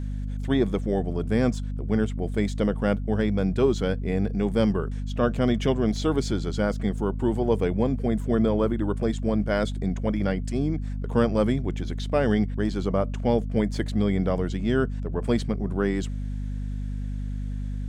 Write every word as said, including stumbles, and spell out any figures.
Three of the four will advance. The winners will face Democrat Jorge Mendoza in November. Stark County Children's Services is asking for approval of a one point four mil levy to replace one passed in twenty nineteen. The current levy, which is expiring, raises about twelve point six million dollars a year. The replacement would raise